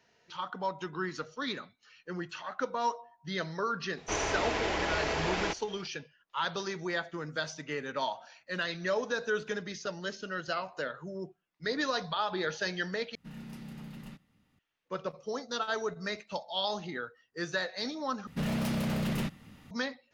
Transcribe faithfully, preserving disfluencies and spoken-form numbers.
talk about degrees of freedom and we talk about the emergent self-organized movement solution, I believe we have to investigate it all. And I know that there's going to be some listeners out there who maybe like Bobby are saying you're making, but the point that I would make to all here is that anyone who movement